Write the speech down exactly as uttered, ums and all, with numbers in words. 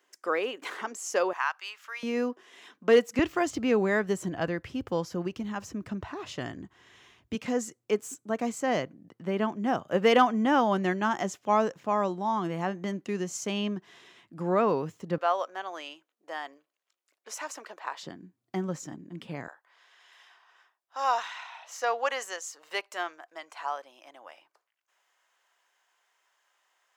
great. I'm so happy for you. But it's good for us to be aware of this in other people so we can have some compassion. Because it's, like I said, they don't know. If they don't know and they're not as far far along, they haven't been through the same growth developmentally, then just have some compassion and listen and care. Ah, so what is this victim mentality in a way?